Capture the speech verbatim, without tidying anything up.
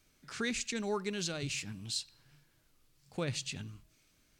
Christian organizations question,